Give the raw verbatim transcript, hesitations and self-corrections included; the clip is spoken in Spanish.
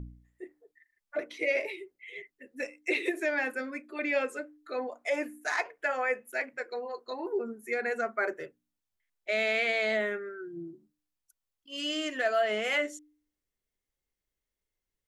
Porque se, se me hace muy curioso cómo, exacto, exacto, cómo, cómo funciona esa parte. Em, y luego de eso,